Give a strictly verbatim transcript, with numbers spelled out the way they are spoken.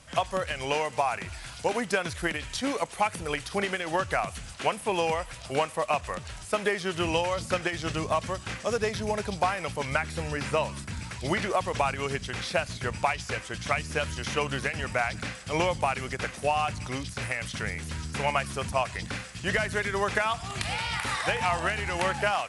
upper and lower body. What we've done is created two approximately twenty minute workouts, one for lower, one for upper. Some days you'll do lower, some days you'll do upper, other days you want to combine them for maximum results. When we do upper body, we'll hit your chest, your biceps, your triceps, your shoulders, and your back. And lower body will get the quads, glutes, and hamstrings. So why am I still talking? You guys ready to work out? Yeah. They are ready to work out.